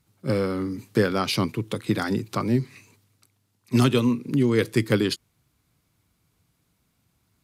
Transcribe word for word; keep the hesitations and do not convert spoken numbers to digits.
ö, példásan tudtak irányítani. Nagyon jó értékelést